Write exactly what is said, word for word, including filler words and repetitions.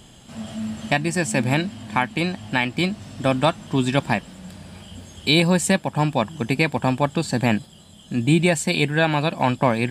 ইয়াত দিছে seven thirteen nineteen dot dot two zero' five এ হৈছে প্ৰথম পদ গতিকে প্ৰথম পদটো সেভেন ডি দি আছে এই দুটাৰ মাজত অন্তৰ